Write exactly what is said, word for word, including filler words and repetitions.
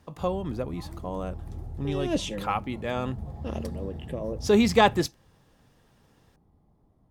a poem? Is that what you used to call that? When you, like, yeah, sure. copy it down? I don't know what you call it. So he's got this